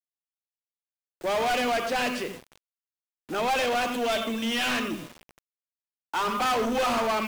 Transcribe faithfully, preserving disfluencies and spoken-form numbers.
kwa wale wachache na wale watu wa duniani ambao huwa